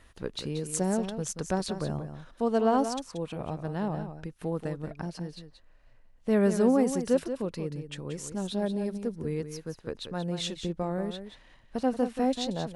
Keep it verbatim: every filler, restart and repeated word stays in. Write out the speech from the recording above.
which he assailed Mister Butterwell for the last quarter of an hour before they were uttered. There is always a difficulty in the choice not only of the words with which money should be borrowed, but of the fashion of